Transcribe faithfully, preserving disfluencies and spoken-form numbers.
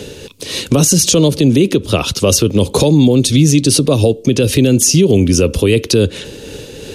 Was ist schon auf den Weg gebracht? Was wird noch kommen? Und wie sieht es überhaupt mit der Finanzierung dieser Projekte